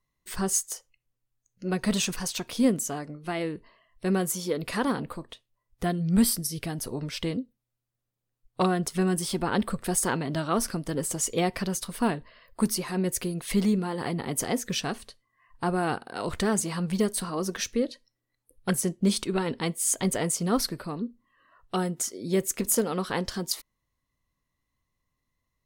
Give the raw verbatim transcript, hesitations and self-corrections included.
fast, man könnte schon fast schockierend sagen, weil, wenn man sich ihren Kader anguckt, dann müssen sie ganz oben stehen. Und wenn man sich aber anguckt, was da am Ende rauskommt, dann ist das eher katastrophal. Gut, sie haben jetzt gegen Philly mal eine eins eins geschafft, aber auch da, sie haben wieder zu Hause gespielt und sind nicht über ein eins eins hinausgekommen. Und jetzt gibt's dann auch noch einen Transfer.